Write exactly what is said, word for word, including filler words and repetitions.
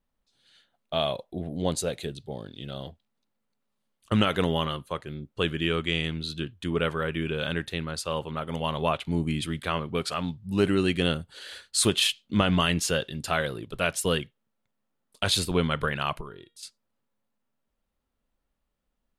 uh, once that kid's born, you know. I'm not going to want to fucking play video games, do, do whatever I do to entertain myself. I'm not going to want to watch movies, read comic books. I'm literally going to switch my mindset entirely. But that's like, that's just the way my brain operates.